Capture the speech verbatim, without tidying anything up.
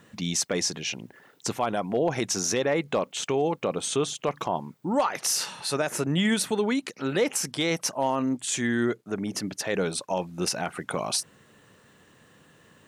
D Space Edition. To find out more, head to z a dot store dot asus dot com. Right, so that's the news for the week. Let's get on to the meat and potatoes of this Africast.